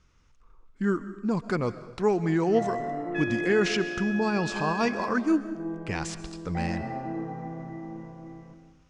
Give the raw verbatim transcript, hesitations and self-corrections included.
You're not gonna throw me over with the airship two miles high, are you? Gasped the man.